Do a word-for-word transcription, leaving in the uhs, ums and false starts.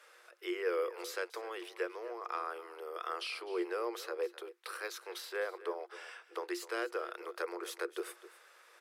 Et euh, on s'attend évidemment à une, un show énorme. Ça va être treize concerts dans, dans des stades, notamment le stade de